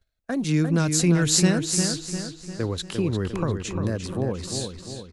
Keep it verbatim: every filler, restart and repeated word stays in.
And you've and not you've seen not her since? There was keen reproach in Ned's voice.